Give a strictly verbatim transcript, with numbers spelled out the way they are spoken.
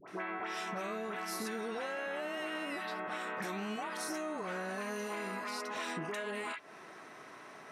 Oh, it's too late, and what's the waste? Barely